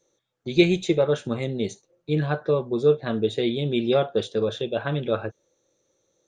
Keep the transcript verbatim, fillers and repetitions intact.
دیگه هیچی براش مهم نیست. این حتی بزرگ هم بشه، یه میلیارد داشته باشه، به همین راحتی.